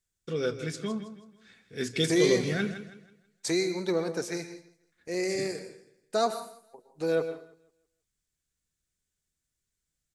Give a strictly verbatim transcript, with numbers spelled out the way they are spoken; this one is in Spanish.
de Atlisco, es que es Sí, colonial. sí, últimamente sí. Sí. Eh, está, de-